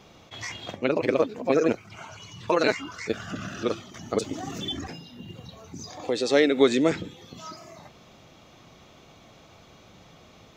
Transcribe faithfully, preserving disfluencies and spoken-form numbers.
पैसा छैन गोजीमा